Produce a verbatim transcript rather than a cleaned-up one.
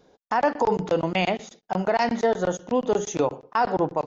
Ara compta només amb granges d'explotació agropecuària